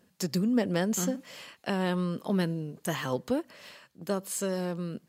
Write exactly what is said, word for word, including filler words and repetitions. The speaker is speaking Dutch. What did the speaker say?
te doen met mensen, mm-hmm. um, om hen te helpen. Dat um,